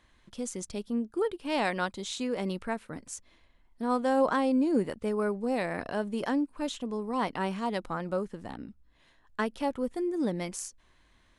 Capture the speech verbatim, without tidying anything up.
Kiss is taking good care not to shew any preference, and although I knew that they were aware of the unquestionable right I had upon both of them, I kept within the limits